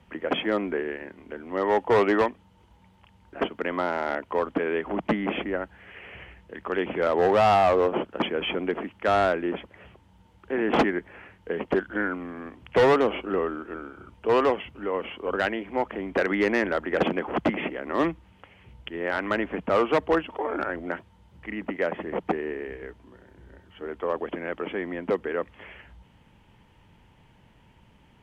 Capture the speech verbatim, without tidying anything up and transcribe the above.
aplicación de, del nuevo código, la Suprema Corte de Justicia, el Colegio de Abogados, la Asociación de Fiscales, es decir, este, todos los, los todos los, los organismos que intervienen en la aplicación de justicia, ¿no?, que han manifestado su apoyo con algunas críticas, este, sobre todo a cuestiones de procedimiento, pero